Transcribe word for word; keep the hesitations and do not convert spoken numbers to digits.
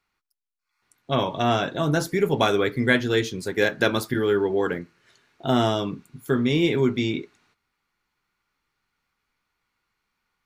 Oh, uh, oh, and that's beautiful, by the way. Congratulations. Like that, that must be really rewarding. Um, for me, it would be